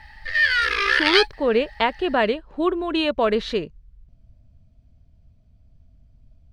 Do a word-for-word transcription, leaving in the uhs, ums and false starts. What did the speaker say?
সুরুৎ করে একেবারে হুড়মুড়িয়ে পড়ে সে।